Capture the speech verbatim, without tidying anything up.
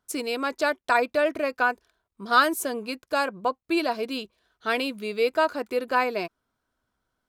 सिनेमाच्या टायटल ट्रॅकांत म्हान संगीतकार बप्पी लाहिरी हांणी विवेका खातीर गायलें.